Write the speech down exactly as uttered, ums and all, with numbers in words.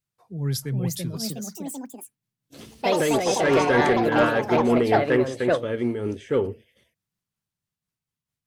Or is there more to this? Thanks, thanks, thanks Duncan. Uh, good morning, and thanks, thanks for having me on the show.